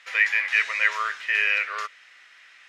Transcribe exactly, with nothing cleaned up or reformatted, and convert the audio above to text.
they didn't get when they were a kid, or